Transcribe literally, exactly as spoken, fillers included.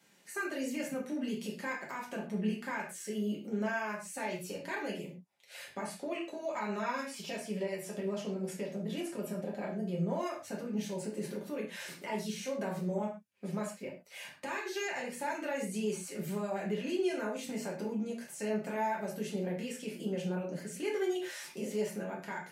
Сандра известна публике как автор публикаций на сайте Карнеги, поскольку она сейчас является приглашенным экспертом Берлинского центра Карнеги, но сотрудничала с этой структурой еще давно в Москве. Также Александра здесь, в Берлине, научный сотрудник Центра восточноевропейских и международных исследований, известного как